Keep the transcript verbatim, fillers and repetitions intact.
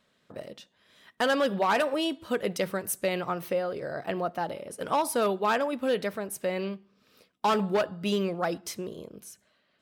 garbage. And I'm like, why don't we put a different spin on failure and what that is? And also, why don't we put a different spin on what being right means?